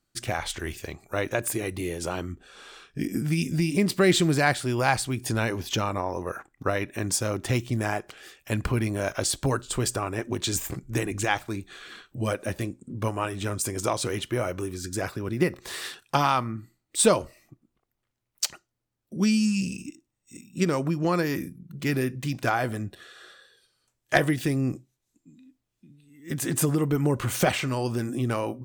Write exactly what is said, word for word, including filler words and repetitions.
castery thing, right? That's the idea. Is I'm the the inspiration was actually Last Week Tonight with John Oliver, right? And so taking that and putting a, a sports twist on it, which is then exactly what I think Bomani Jones thing is also H B O, I believe, is exactly what he did. Um, so we, you know, we want to get a deep dive and everything. It's it's a little bit more professional than, you know,